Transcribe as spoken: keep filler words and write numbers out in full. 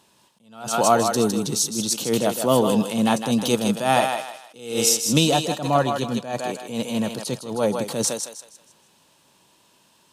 You know, that's, that's what artists do. We just we just carry that flow, and, and I think giving back is me. I think I'm already giving back in, in a particular way because